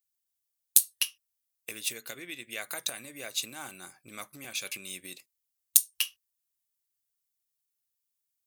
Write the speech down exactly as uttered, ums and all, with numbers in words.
Ebicweka bibiri bya kataano ebya kinaana ni makumi ashatu n'ibiri.